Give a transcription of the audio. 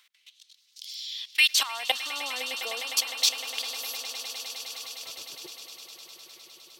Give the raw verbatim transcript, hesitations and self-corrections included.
Retard, how are you going to